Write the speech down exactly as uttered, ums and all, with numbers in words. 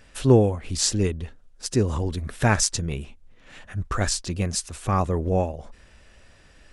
floor he slid, still holding fast to me, and pressed against the farther wall.